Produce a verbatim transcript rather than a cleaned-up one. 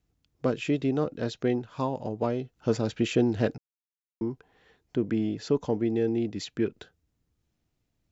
but she did not explain how or why her suspicions had to be so conveniently dispelled